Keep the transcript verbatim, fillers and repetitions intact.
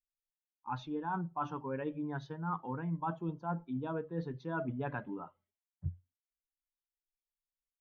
Hasieran pasoko eraikina zena orain batzuentzat hilabetez etxea bilakatu da.